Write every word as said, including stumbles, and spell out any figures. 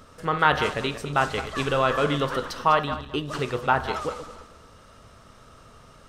My magic, I need some magic, even though I've only lost a tiny inkling of magic. What?